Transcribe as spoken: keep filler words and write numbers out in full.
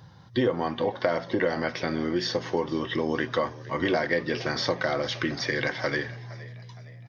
Diamant Oktáv türelmetlenül visszafordult Lórika, a világ egyetlen szakállas pincére felé.